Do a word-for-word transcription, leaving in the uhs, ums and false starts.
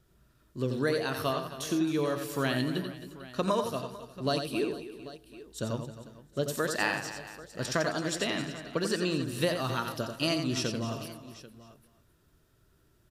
L're'acha, to your friend, kamocha, like you. So, let's first ask. Let's try to understand. What does it mean, ve'ahavta, and you should love?